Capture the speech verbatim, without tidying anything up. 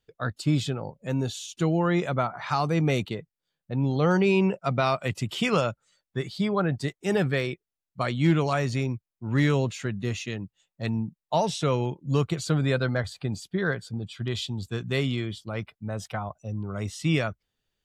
artisanal and the story about how they make it, and learning about a tequila that he wanted to innovate by utilizing real tradition, and also look at some of the other Mexican spirits and the traditions that they use, like mezcal and raicilla.